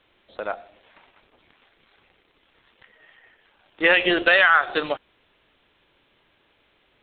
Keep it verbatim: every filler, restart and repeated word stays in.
السلام. De har givet bay'ah til